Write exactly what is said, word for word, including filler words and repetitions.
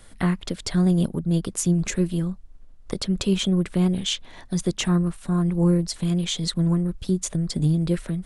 act of telling it would make it seem trivial. The temptation would vanish, as the charm of fond words vanishes when one repeats them to the indifferent.